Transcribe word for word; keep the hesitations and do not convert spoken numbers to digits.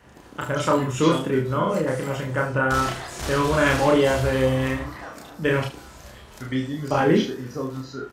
hacernos algún substrip, ¿no? Ya que nos encanta, tengo algunas memorias de, de los... Vale.